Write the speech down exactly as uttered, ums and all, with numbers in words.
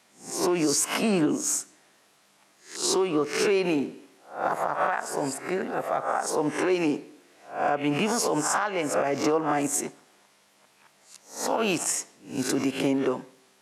So your skills, so your training. I've acquired some skills, I've acquired some training. I've been given some talents by the Almighty. Sow it into the kingdom.